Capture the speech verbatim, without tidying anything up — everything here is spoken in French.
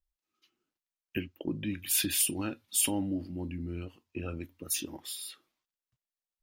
Elle prodigue ses soins sans mouvement d'humeur et avec patience.